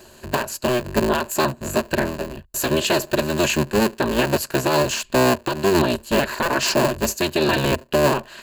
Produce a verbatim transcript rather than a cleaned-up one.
Да, стоит гнаться за трендами. Совмещая с предыдущим пунктом, я бы сказал, что подумайте хорошо, действительно ли то,